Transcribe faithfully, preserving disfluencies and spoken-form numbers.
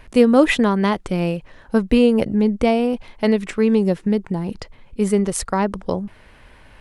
The emotion on that day, of being at midday and of dreaming of midnight, is indescribable.